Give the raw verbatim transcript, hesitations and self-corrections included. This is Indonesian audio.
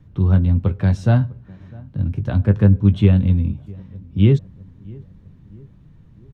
Tuhan yang perkasa, dan kita angkatkan pujian ini. Yesus